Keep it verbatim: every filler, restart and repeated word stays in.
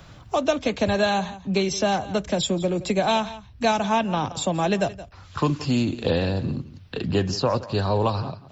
oo dalka Canada geysa dadka soo galootiga ah gaar ahaan Soomaalida runtii geedi socodkii hawlaha